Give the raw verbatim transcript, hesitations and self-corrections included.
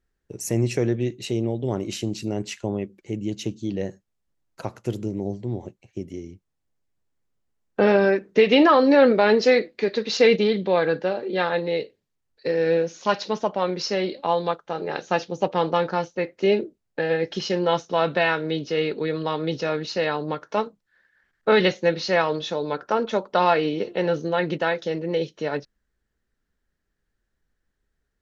Senin hiç öyle bir şeyin oldu mu? Hani işin içinden çıkamayıp hediye çekiyle kaktırdığın oldu mu hediyeyi? Ee, dediğini anlıyorum. Bence kötü bir şey değil bu arada. Yani e, saçma sapan bir şey almaktan, yani saçma sapandan kastettiğim e, kişinin asla beğenmeyeceği, uyumlanmayacağı bir şey almaktan, öylesine bir şey almış olmaktan çok daha iyi. En azından gider kendine ihtiyacı